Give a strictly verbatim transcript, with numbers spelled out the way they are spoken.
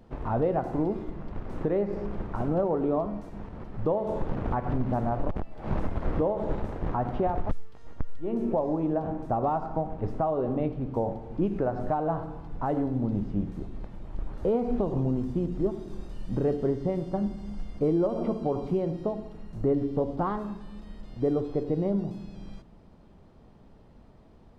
a Veracruz, tres a Nuevo León, dos a Quintana Roo, dos a Chiapas, y en Coahuila, Tabasco, Estado de México y Tlaxcala hay un municipio. Estos municipios representan el ocho por ciento del total de los que tenemos.